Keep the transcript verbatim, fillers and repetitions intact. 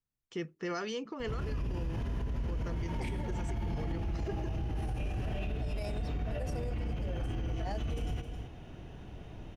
¿Que te va bien con el óleo o, o también te sientes así como yo? Mira, en los primeros años de universidad